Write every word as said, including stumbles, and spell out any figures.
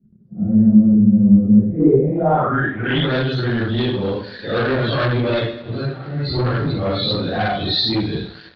Hey, re-registering your vehicle, everyone was arguing like, well, that's what our people are, so the app is stupid.